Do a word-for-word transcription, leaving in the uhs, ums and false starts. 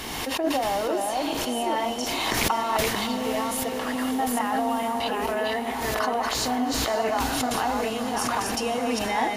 for those, and I used the Prima Madeline paper collection that I got from Irene, Miss Crafty Irina.